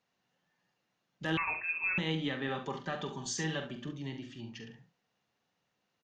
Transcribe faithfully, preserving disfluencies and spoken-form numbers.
Dalla giovane egli aveva portato con sé l'abitudine di fingere.